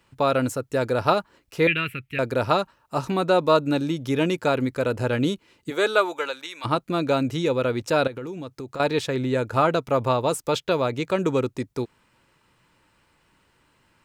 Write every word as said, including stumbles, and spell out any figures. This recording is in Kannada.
ಚಂಪಾರಣ್ ಸತ್ಯಾಗ್ರಹ, ಖೇಡಾ ಸತ್ಯಾಗ್ರಹ, ಅಹ್ಮದಾಬಾದ್ ನಲ್ಲಿ ಗಿರಣಿ ಕಾರ್ಮಿಕರ ಧರಣಿ ಇವೆಲ್ಲವುಗಳಲ್ಲಿ ಮಹಾತ್ಮ ಗಾಂಧೀ ಅವರ ವಿಚಾರಗಳು ಮತ್ತು ಕಾರ್ಯಶೈಲಿಯ ಗಾಢ ಪ್ರಭಾವ ಸ್ಪಷ್ಟವಾಗಿ ಕಂಡುಬರುತ್ತಿತ್ತು.